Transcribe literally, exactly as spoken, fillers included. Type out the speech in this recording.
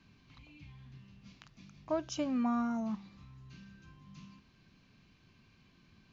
очень мало